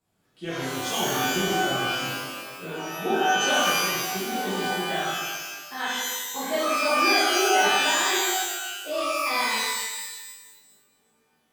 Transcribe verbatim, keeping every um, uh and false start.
qui a beaucoup de sens dans le film. Bon, ça, c'est une question. En quelque sorte,